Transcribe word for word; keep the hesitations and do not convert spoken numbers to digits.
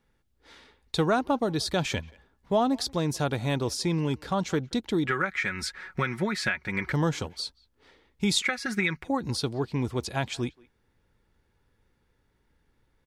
To wrap up our discussion, Juan explains how to handle seemingly contradictory directions when voice acting in commercials. He stresses the importance of working with what's actually